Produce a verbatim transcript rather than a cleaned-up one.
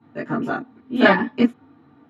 that comes up. So yeah. It's